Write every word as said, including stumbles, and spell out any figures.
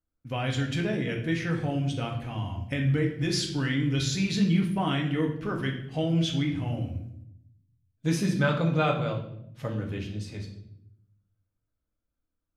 Advisor today at Fisher Homes dot com and make this spring the season you find your perfect home sweet home. This is Malcolm Gladwell from Revisionist History.